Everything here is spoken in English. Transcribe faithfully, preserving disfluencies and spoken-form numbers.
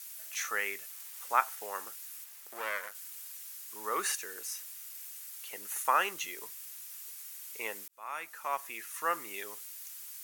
trade platform where roasters can find you and buy coffee from you